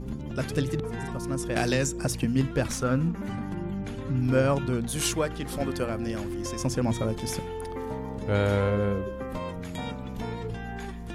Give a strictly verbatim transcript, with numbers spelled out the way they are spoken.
la totalité des personnes seraient à l'aise à ce que mille personnes meurent de, du choix qu'ils font de te ramener en vie? C'est essentiellement ça la question. Euh...